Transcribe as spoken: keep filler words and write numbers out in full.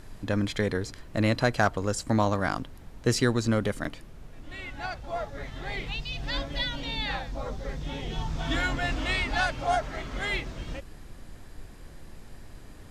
demonstrators, and anti-capitalists from all around. This year was no different. We need not corporate greed. They need help down there. Human need not corporate greed.